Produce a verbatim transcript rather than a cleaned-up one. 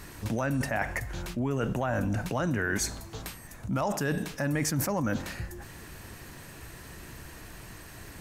Blendtec Will It Blend blenders, melt it, and make some filament.